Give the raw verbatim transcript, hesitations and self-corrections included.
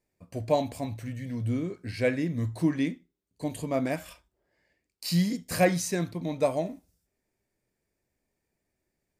pour pas en prendre plus d'une ou deux, j'allais me coller contre ma mère, qui trahissait un peu mon daron,